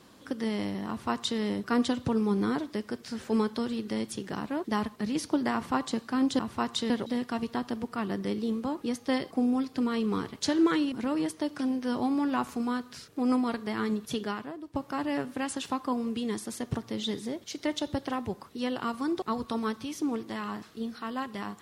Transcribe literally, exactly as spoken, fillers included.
cât de a face cancer pulmonar decât fumătorii de țigară, dar riscul de a face cancer, a face de cavitate bucală, de limbă, este cu mult mai mare. Cel mai rău este când omul a fumat un număr de ani țigară, după care vrea să-și facă un bine, să se protejeze și trece pe trabuc. El, având automatismul de a inhala, de a